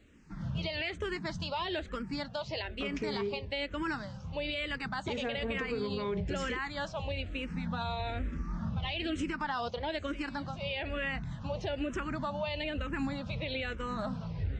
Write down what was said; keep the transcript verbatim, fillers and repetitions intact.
¿Y del resto de festival, los conciertos, el ambiente, okay. la gente, cómo lo ves? Muy bien, lo que pasa es que creo que ahí los horarios son muy difíciles para... para ir de un sitio para otro, ¿no? De concierto en concierto. Sí, es muy, mucho, mucho grupo bueno y entonces muy difícil ir a todo.